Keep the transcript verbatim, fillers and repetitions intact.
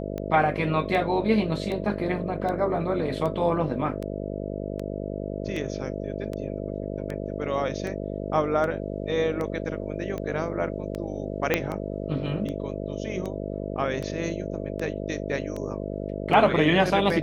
para que no te agobies y no sientas que eres una carga hablándole eso a todos los demás. Sí, exacto, yo te entiendo perfectamente, pero a veces hablar, eh, lo que te recomendé yo, que era hablar con tu pareja uh-huh. y con tus hijos, a veces ellos también te, te, te ayudan. Claro, pero ellos ya saben la situación.